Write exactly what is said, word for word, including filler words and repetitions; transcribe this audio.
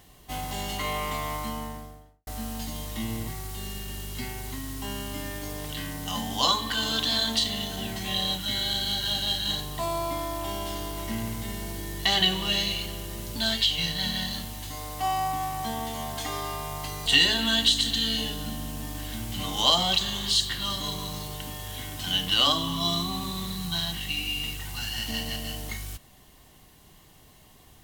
Anyway, not yet. Too much to do, and the water's cold, and I don't want